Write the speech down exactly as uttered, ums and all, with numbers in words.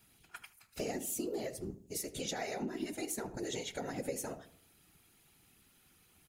É assim mesmo. Isso aqui já é uma refeição. Quando a gente quer uma refeição